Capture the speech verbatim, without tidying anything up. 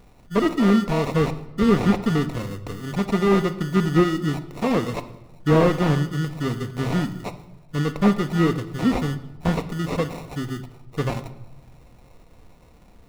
But it's an impossible, irresistible character, in such a way that the good will is powerless, rather than in the field of disease, and the point of view of the physician has to be substituted for that.